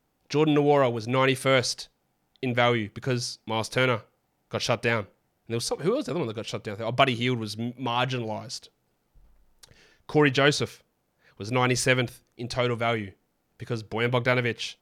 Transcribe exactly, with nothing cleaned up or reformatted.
Jordan Nwora was ninety-first in value because Miles Turner got shut down. And there was some, who was the other one that got shut down? Oh, Buddy Hield was marginalised. Corey Joseph was ninety-seventh in total value because Bojan Bogdanovic